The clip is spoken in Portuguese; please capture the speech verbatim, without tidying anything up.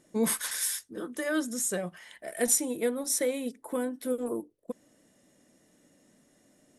Uf, meu Deus do céu. Assim, eu não sei quanto